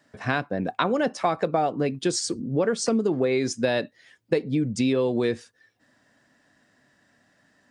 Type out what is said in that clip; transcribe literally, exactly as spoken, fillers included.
happened. I want to talk about like just what are some of the ways that that you deal with